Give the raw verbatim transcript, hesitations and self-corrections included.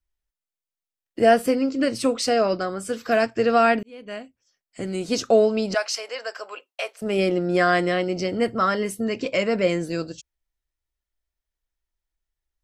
Ya seninki de çok şey oldu ama sırf karakteri var diye de hani hiç olmayacak şeyleri de kabul etmeyelim yani. Hani Cennet Mahallesi'ndeki eve benziyordu.